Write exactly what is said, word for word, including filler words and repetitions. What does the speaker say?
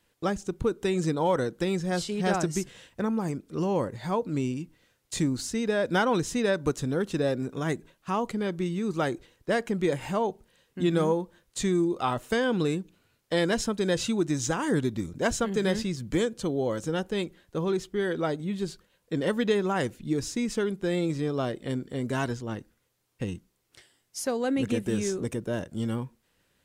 likes to put things in order. Things has she has does. to be, and I'm like, Lord, help me to see that, not only see that, but to nurture that. And like, how can that be used? Like, that can be a help, you mm-hmm. know, to our family. And that's something that she would desire to do. That's something mm-hmm. that she's bent towards. And I think the Holy Spirit, like, you just, in everyday life, you'll see certain things, and you're like, and, and God is like, hey, so let me give you, look at that, you know?